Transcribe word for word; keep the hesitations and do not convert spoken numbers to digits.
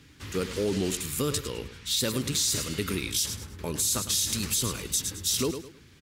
to an almost vertical seventy-seven degrees on such steep sides. Slope